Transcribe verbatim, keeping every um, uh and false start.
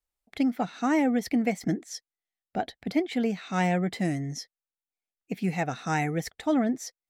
opting for higher risk investments, but potentially higher returns. If you have a higher risk tolerance,